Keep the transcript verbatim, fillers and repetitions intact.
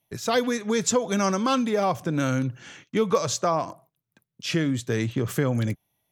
Say we, we're talking on a Monday afternoon, you've got to start Tuesday, you're filming again.